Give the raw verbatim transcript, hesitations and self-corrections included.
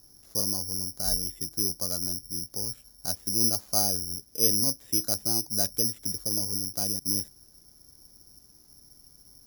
forma voluntária, institui o pagamento do imposto. A segunda fase é notificação daqueles que de forma voluntária não